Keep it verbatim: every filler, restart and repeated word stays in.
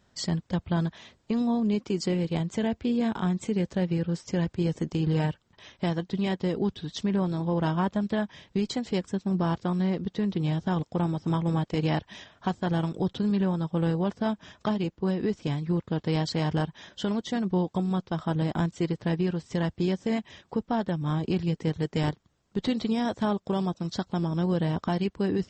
Plaana iňow netije berýän terapiýa antiretrovirus terapiyasy diýilýär. Häzir dünýäde otuz üç millionyň gowrak adamda W H I infeksiýasynyň bardygyny bütün dünýä saglyk guramasy maglumat berýär. Hastalaryň otuz milliony goly bolsa, garyp we ösýän ýurtlarda ýaşaýarlar. Şonuň üçin bu gymmat bahaly antiretrovirus terapiyasy köp adama elgeterli däl. Bütün dünýä saglyk guramasynyň çaklamagyna görä garyp we